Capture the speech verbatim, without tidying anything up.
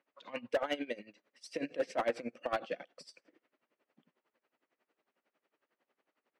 on diamond synthesizing projects.